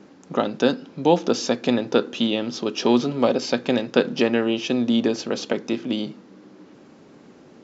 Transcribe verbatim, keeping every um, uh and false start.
Granted, both the second and third P Ms were chosen by the second and third generation leaders respectively.